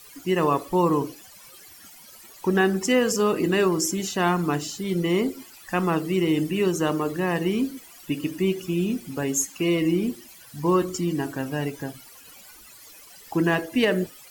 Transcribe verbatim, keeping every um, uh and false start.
mpira wa polo. Kuna mchezo inayohusisha mashine kama vile mbio za magari, pikipiki, baiskeli, boti na kadhalika. Kuna pia